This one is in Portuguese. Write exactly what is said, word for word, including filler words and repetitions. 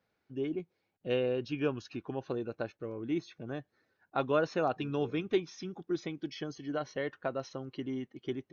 dele, é, digamos que, como eu falei da taxa probabilística, né? Agora, sei lá, tem noventa e cinco por cento de chance de dar certo cada ação que ele, que ele